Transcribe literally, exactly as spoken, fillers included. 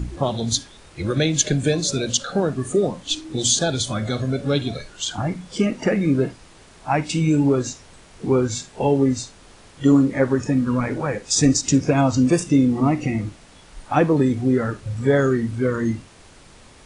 problems, he remains convinced that its current reforms will satisfy government regulators. I can't tell you that I T U was was always doing everything the right way. Since two thousand fifteen, when I came, I believe we are very, very